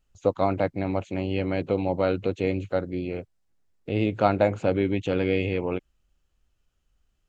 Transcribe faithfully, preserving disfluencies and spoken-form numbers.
तो contact numbers नहीं है, मैं तो मोबाइल तो चेंज कर दी है, यही कांटेक्ट अभी भी चल गई है बोले।